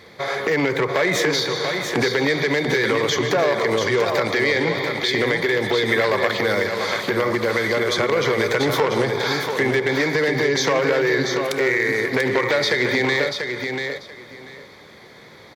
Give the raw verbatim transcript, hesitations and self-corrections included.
En nuestros países, independientemente de los resultados, que nos dio bastante bien, si no me creen pueden mirar la página de, del Banco Interamericano de Desarrollo donde está el informe, pero independientemente de eso habla de eh, la importancia que tiene